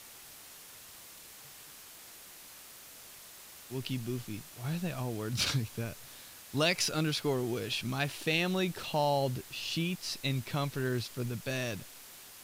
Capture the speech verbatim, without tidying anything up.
Wookie Boofy. Why are they all words like that? Lex underscore wish. My family called sheets and comforters for the bed.